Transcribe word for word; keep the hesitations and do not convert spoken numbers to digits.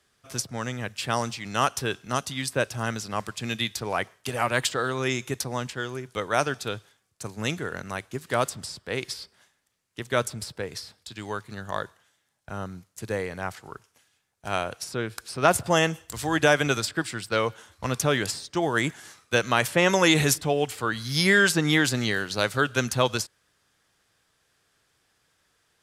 this morning, I'd challenge you not to not to use that time as an opportunity to like get out extra early, get to lunch early, but rather to to linger and like give God some space. Give God some space to do work in your heart um, today and afterward. Uh, so, so that's the plan. Before we dive into the scriptures, though, I want to tell you a story that my family has told for years and years and years. I've heard them tell this